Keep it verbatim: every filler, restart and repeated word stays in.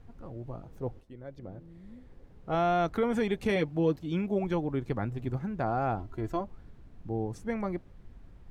약간 오바스럽긴 하지만 아 그러면서 이렇게 뭐 인공적으로 이렇게 만들기도 한다. 그래서 뭐 수백만 개